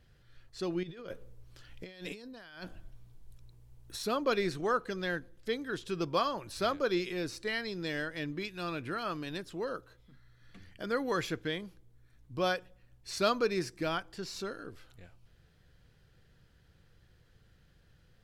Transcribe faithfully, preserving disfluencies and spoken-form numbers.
So we do it. And in that, somebody's working their fingers to the bone. Somebody yeah. is standing there and beating on a drum, and it's work. And they're worshiping, but somebody's got to serve. Yeah.